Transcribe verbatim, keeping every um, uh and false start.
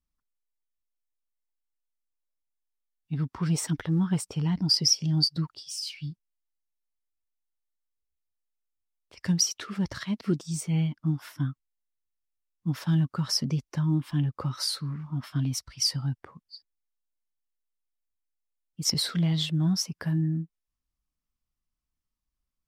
Et vous pouvez simplement rester là dans ce silence doux qui suit. C'est comme si tout votre être vous disait « enfin ». Enfin le corps se détend, enfin le corps s'ouvre, enfin l'esprit se repose. Et ce soulagement, c'est comme